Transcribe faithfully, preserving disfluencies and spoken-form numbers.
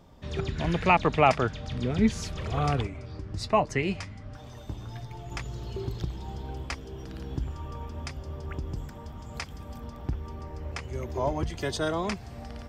On the plopper plopper. Nice spotty. Spotty. Yo, Paul, what'd you catch that on?